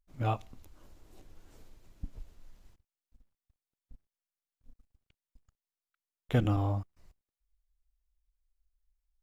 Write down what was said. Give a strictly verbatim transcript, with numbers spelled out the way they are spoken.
Ja. Genau.